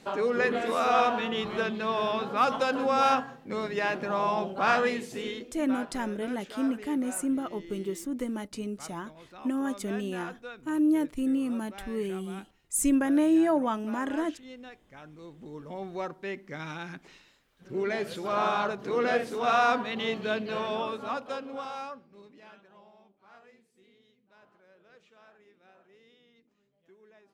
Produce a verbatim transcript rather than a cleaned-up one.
Tous les soirs, bénis de nos entonnoirs, nous viendrons par ici. Teno tamre lakini kane Simba openjo sudhe matin cha, nowacho niya, an nyathini matweyi. Simba ne iyo wang' marach. Nous voulons voir Pékin. Tous les soirs, tous les soirs, bénis de nos entonnoirs, nous viendrons par ici battre le charivari. Tous les